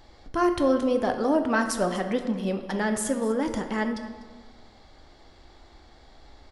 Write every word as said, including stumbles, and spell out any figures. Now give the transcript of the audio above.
Pa told me that Lord Maxwell had written him an uncivil letter and...